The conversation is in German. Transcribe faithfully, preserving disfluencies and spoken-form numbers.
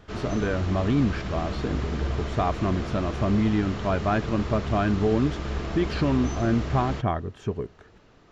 An der Marienstraße, in dem der Cuxhavener mit seiner Familie und drei weiteren Parteien wohnt, liegt schon ein paar Tage zurück.